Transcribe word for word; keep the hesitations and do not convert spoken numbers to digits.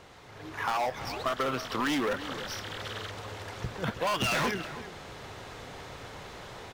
How? My brother's three reference. Well done.